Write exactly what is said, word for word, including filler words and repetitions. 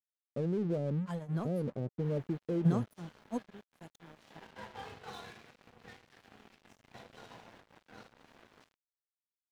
Only then, and acting as his agent. Not